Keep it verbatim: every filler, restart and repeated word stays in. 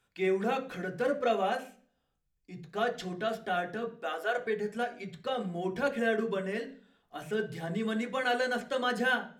केवढा खडतर प्रवास! इतका छोटा स्टार्टअप बाजारपेठेतला इतका मोठा खेळाडू बनेल असं ध्यानीमनी पण आलं नसतं माझ्या.